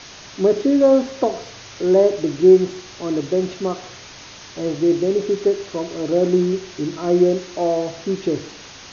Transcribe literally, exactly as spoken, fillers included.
Materials stocks led the gains on the benchmark as they benefited from a rally in iron ore futures.